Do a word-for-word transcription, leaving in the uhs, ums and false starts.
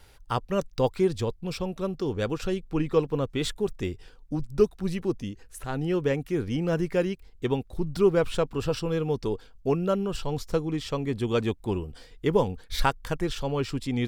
আপনার ত্বকের যত্ন সংক্রান্ত ব্যবসায়িক পরিকল্পনা পেশ করতে, উদ্যোগ পুঁজিপতি, স্থানীয় ব্যাঙ্কের ঋণ আধিকারিক এবং ক্ষুদ্র ব্যবসা প্রশাসনের মতো অন্যান্য সংস্থাগুলির সঙ্গে যোগাযোগ করুন এবং সাক্ষাতের সময়সূচী নির্ধারণ করুন।